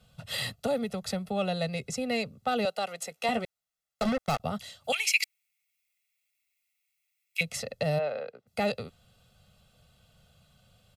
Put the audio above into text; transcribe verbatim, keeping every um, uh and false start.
toimituksen puolelle, niin siinä ei paljon tarvitse kärviä mukavaa. Olisiko äh, käy,